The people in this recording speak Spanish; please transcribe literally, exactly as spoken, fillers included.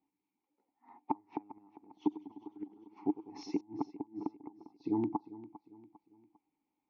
enfermedades, sus dolores, fue sin pasión, pasión, pasión, pasión.